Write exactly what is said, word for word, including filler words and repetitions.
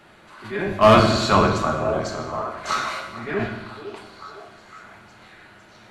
You get it? Oh, this is just silly, it's like that. You get it?